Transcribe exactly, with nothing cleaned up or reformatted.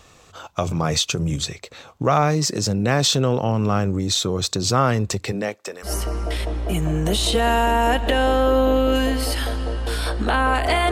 of Maestro Music. Rise is a national online resource designed to connect and in the shadows. My